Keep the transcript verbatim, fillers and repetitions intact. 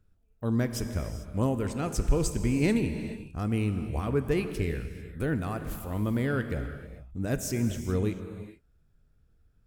Or Mexico. Well, there's not supposed to be any. I mean, why would they care? They're not from America. That seems really